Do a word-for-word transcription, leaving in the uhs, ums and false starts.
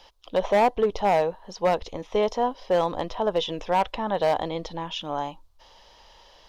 Lothaire-Bluteau has worked in theatre, film and television throughout Canada and internationally.